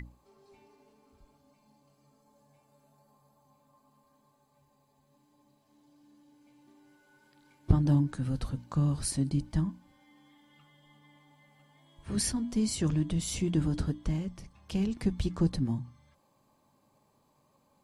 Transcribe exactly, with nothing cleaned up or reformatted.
Pendant que votre corps se détend, vous sentez sur le dessus de votre tête quelques picotements.